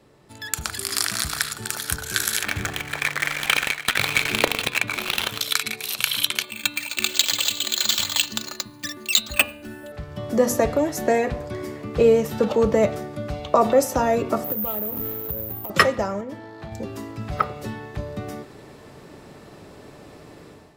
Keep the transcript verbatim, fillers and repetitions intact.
The second step is to put the upper side of the bottle upside down.